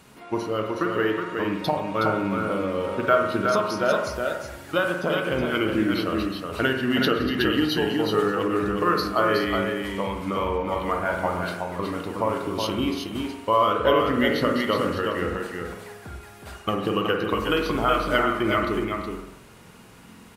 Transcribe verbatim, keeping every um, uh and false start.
with uh, for crit rate on top and uh, the damage and substats, flat attack and energy recharge. Energy recharge is very useful for her burst. I don't know off my head how much elemental particles she needs, but energy recharge doesn't hurt you. Now we can look at the calculation, have everything I'm doing.